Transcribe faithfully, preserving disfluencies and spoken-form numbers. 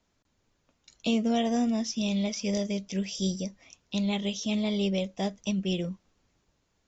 Eduardo nació en la ciudad de Trujillo, en la región La Libertad en Perú.